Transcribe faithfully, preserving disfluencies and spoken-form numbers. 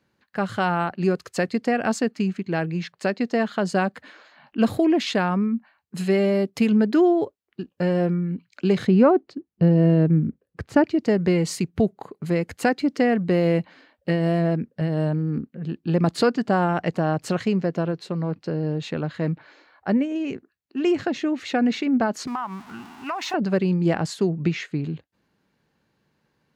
ככה להיות קצת יותר אסרטיבית, להרגיש קצת יותר חזק, לכו לשם ותלמדו um, לחיות um, קצת יותר בסיפוק, וקצת יותר ב... למצות את הצרכים ואת הרצונות שלכם. אני, לי חשוב שאנשים בעצמם, לא שהדברים יעשו בשביל.